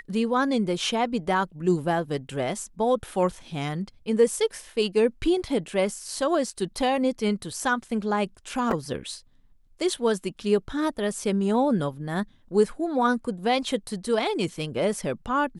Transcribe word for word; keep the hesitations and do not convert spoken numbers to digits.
the one in the shabby dark blue velvet dress, bought fourth hand, in the sixth figure pinned her dress so as to turn it into something like trousers. This was the Cleopatra Semyonovna with whom one could venture to do anything, as her part